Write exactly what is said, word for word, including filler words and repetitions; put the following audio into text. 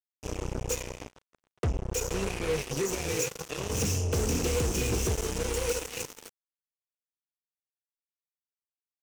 You ready?